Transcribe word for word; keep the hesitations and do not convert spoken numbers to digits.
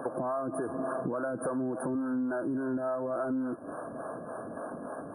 تقاته ولا تموتن إلا وأنتم